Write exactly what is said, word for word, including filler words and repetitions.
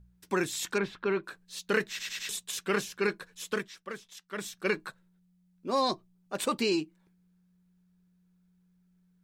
Прскрскрк, стрч, скрскрк, стрч, прскрскрк. Ну, а что ты?